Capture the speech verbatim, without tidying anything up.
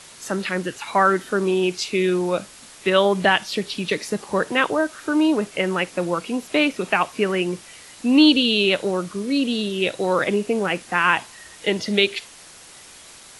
sometimes it's hard for me to build that strategic support network for me within like the working space without feeling needy or greedy or anything like that. And to make